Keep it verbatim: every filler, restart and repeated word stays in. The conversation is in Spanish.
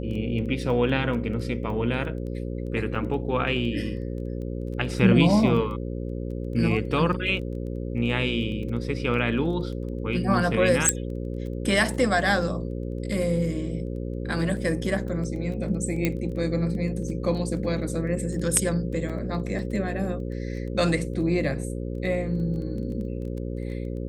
y, y empiezo a volar aunque no sepa volar, pero tampoco hay, hay servicio no, ni no. de torre, ni hay, no sé si habrá luz, porque no, no, no se ve nada. Quedaste varado, eh, a menos que adquieras conocimientos, no sé qué tipo de conocimientos y cómo se puede resolver esa situación, pero no, quedaste varado donde estuvieras. Eh,